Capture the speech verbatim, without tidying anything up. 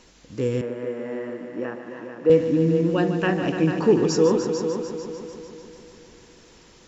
Then, yeah, then in one time I can cook also.